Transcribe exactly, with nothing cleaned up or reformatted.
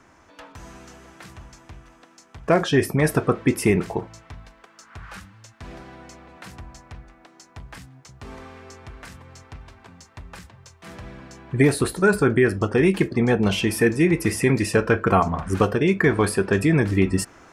Также есть место под петельку. Вес устройства без батарейки примерно шестьдесят девять и семь десятых грамма, с батарейкой восемьдесят один и две десятых.